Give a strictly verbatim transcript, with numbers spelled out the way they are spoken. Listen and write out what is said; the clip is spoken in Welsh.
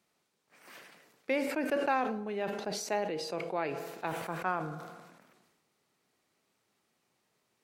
Beth oedd y ddarn mwyaf pleserus o'r gwaith a paham?